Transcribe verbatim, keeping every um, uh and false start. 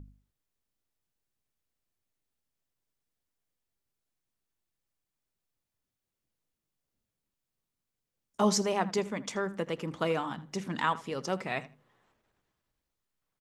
Oh, so they have different turf that they can play on, different outfields. Okay.